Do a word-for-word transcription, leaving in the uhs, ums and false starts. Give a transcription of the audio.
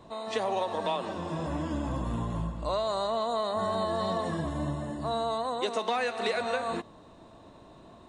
شهر رمضان يتضايق لأنه